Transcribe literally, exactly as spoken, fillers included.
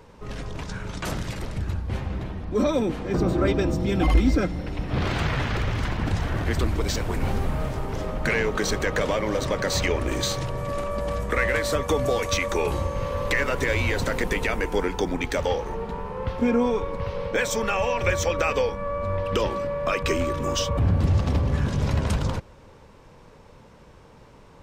Wow, esos Ravens tienen prisa. Esto no puede ser bueno. Creo que se te acabaron las vacaciones. Regresa al convoy, chico. Quédate ahí hasta que te llame por el comunicador. Pero... ¡Es una orden, soldado! Don, hay que irnos.